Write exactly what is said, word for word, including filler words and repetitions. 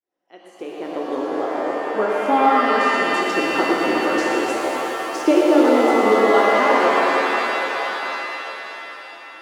At state and the local level, we're far more sensitive to public universities. State governments